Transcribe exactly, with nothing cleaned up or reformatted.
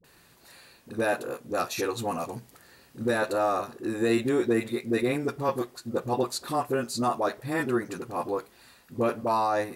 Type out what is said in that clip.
that uh, well, Shittle's one of them. That uh, they do they they gain the public the public's confidence not by pandering to the public, but by